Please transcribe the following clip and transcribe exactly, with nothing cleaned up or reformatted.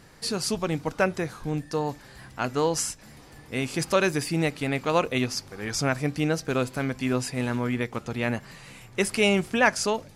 Eso es súper importante junto a dos eh, gestores de cine aquí en Ecuador. Ellos, pero ellos son argentinos, pero están metidos en la movida ecuatoriana. Es que en Flaxo